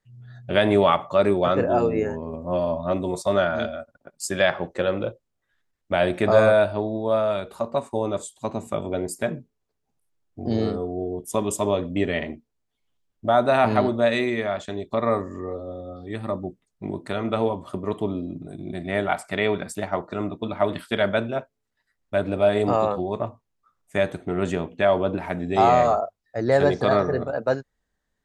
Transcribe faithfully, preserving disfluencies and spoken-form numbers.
غني وعبقري شاطر وعنده قوي يعني. اه عنده مصانع مم. سلاح والكلام ده. بعد اه. كده هو اتخطف، هو نفسه اتخطف في أفغانستان و- امم. واتصاب إصابة كبيرة يعني. بعدها حاول امم. بقى إيه عشان يقرر آه، يهرب والكلام ده. هو بخبرته ال- اللي هي العسكرية والأسلحة والكلام ده كله حاول يخترع بدلة، بدلة بقى إيه اه. متطورة فيها تكنولوجيا وبتاع، وبدلة حديدية يعني اه اللي هي عشان بس في الاخر يقرر. بدل